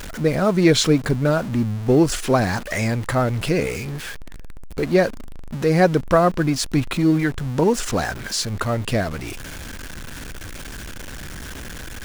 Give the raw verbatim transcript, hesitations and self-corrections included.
They obviously could not be both flat and concave, but yet they had the properties peculiar to both flatness and concavity.